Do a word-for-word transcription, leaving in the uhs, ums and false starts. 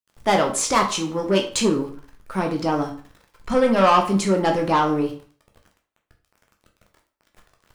"That old statue will wait too," cried Adela, pulling her off into another gallery.